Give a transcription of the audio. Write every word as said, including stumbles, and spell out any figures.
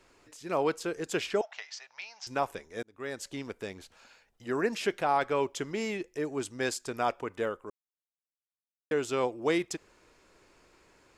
It's, you know, it's a it's a showcase. It means nothing in the grand scheme of things. You're in Chicago. To me, it was missed to not put Derrick Rose. There's a way to